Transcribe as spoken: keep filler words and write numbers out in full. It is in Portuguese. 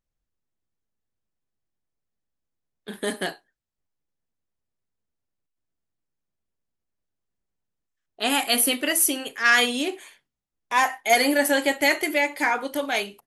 É, é sempre assim. Aí a- era engraçado que até a T V a cabo também.